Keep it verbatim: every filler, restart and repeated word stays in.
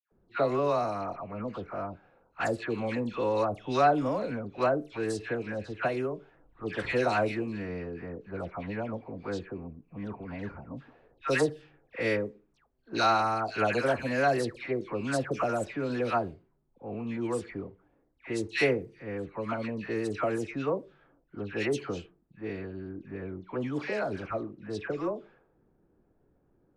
Llegado a, a, bueno, pues a, a este momento actual, ¿no? En el cual puede ser necesario proteger a alguien de, de, de la familia, ¿no? Como puede ser un, un hijo o una hija, ¿no? Entonces, eh, la, la regla general es que con una separación legal o un divorcio que esté eh, formalmente establecido, los derechos del, del cónyuge, al dejar de serlo,